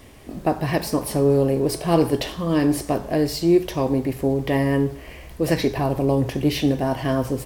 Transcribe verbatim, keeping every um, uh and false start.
but perhaps not so early. It was part of the times, but as you've told me before, Dan, it was actually part of a long tradition about houses